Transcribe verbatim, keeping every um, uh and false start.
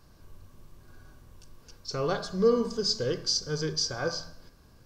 So let's move the sticks, as it says,